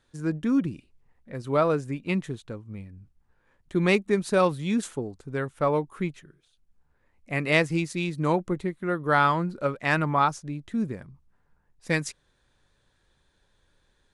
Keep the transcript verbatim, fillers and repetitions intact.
is the duty, as well as the interest of men, to make themselves useful to their fellow creatures, and as he sees no particular grounds of animosity to them, since